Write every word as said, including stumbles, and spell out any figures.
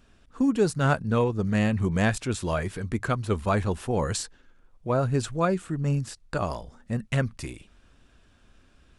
Who does not know the man who masters life and becomes a vital force, while his wife remains dull and empty?